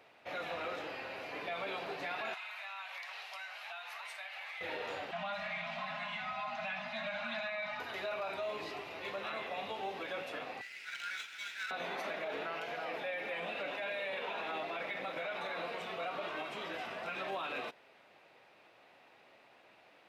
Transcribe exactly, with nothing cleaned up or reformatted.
એટલે અમે લોકો જ્યાં પણ એ બંનેનો કોમ્બો બહુ ગજબ છે. એટલે ડેમો અત્યારે માર્કેટમાં ગરમ છે, લોકો સુધી બરાબર પહોંચ્યું છે અને બહુ આનંદ.